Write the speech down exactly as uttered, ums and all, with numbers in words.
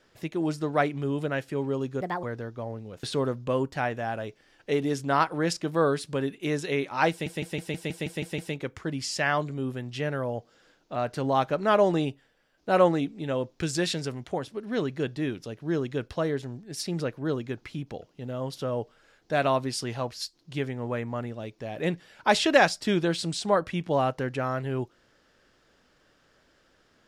I think it was the right move, and I feel really good about where they're going with. To sort of bow tie that, I it is not risk averse, but it is a I think think think think think think think think, think a pretty sound move in general uh, to lock up not only not only you know positions of importance, but really good dudes, like really good players, and it seems like really good people, you know. So that obviously helps giving away money like that. And I should ask too, there's some smart people out there, John, who